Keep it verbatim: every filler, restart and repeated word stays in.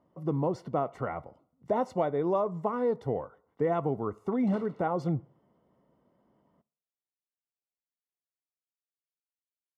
the most about travel. That's why they love Viator. They have over three hundred thousand